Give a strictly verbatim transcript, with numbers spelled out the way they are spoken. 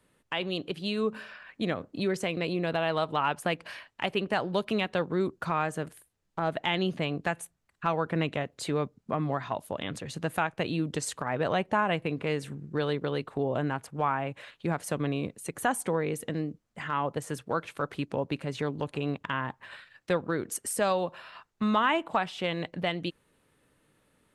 I mean, if you, you know, you were saying that, you know, that I love labs. Like, I think that looking at the root cause of, of anything, that's how we're going to get to a, a more helpful answer. So the fact that you describe it like that, I think is really, really cool. And that's why you have so many success stories and how this has worked for people, because you're looking at the roots. So my question then becomes,